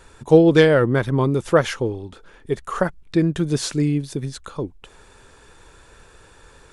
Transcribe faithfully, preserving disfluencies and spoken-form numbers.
Cold air met him on the threshold. It crept into the sleeves of his coat.